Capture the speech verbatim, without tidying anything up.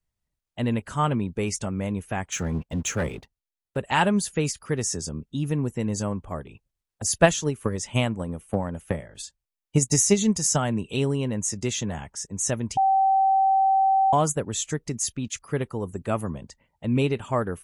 and an economy based on manufacturing and trade. But Adams faced criticism even within his own party, especially for his handling of foreign affairs. His decision to sign the Alien and Sedition Acts in seventeen laws that restricted speech critical of the government and made it harder